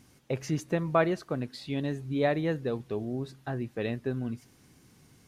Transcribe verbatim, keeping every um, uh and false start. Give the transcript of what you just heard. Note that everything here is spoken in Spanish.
Existen varias conexiones diarias de autobús a diferentes municipios.